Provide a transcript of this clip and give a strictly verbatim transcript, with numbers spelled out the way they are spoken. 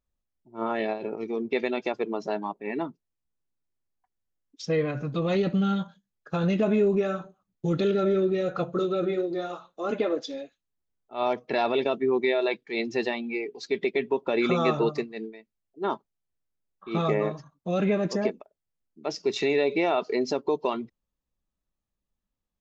हाँ यार, उनके बिना क्या फिर मजा है वहां पे, है ना। सही बात है। तो भाई अपना खाने का भी हो गया, होटल का भी हो गया, कपड़ों का भी हो गया, और क्या बचा है? ट्रैवल का भी हो गया, लाइक ट्रेन से जाएंगे, उसकी टिकट बुक कर ही लेंगे दो तीन हाँ दिन में, है ना। ठीक हाँ है। हाँ। और क्या बचा ओके। है? बस कुछ नहीं रह गया, अब इन सबको